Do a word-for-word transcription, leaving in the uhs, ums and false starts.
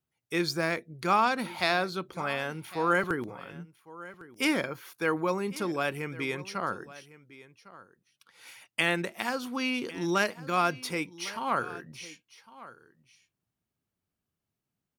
is that God has a plan for everyone if they're willing to let him be in charge. And as we let God take charge,